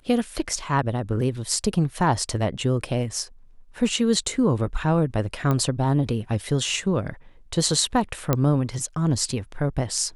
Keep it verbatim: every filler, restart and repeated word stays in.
He had a fixed habit, I believe, of sticking fast to that jewel case, for she was too overpowered by the Count's urbanity, I feel sure, to suspect for a moment his honesty of purpose.